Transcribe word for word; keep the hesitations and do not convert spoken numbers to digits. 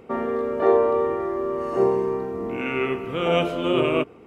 Dear Bethlehem.